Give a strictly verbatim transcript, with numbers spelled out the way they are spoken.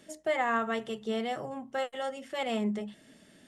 esperaba y que quiere un pelo diferente,